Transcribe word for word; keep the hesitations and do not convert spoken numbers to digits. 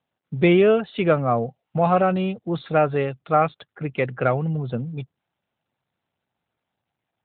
बेयो सिगाङाव महारानी उशराजे ट्रास्ट क्रिकेट ग्राउन्ड मुंजों मिथिजायोमोन।